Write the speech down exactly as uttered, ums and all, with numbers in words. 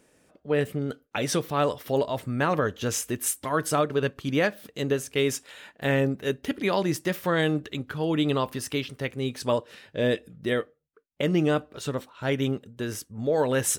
with an I S O file full of malware. Just it starts out with a P D F in this case, and uh, typically all these different encoding and obfuscation techniques, well, uh, they're ending up sort of hiding this more or less